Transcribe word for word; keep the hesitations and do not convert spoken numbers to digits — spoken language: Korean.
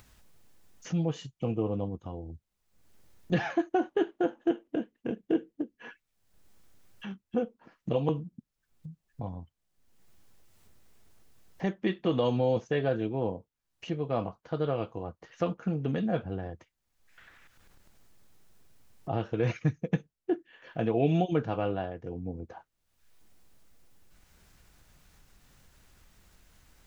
숨못 쉴 정도로 너무 더워. 너무, 어, 햇빛도 너무 세가지고 피부가 막 타들어갈 것 같아. 선크림도 맨날 발라야 돼. 아, 그래? 아니, 온몸을 다 발라야 돼, 온몸을 다.